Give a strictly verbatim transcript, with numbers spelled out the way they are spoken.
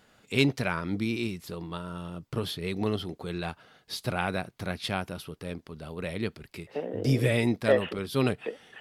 Entrambi, insomma, proseguono su quella strada tracciata a suo tempo da Aurelio, perché eh, diventano eh, persone sì.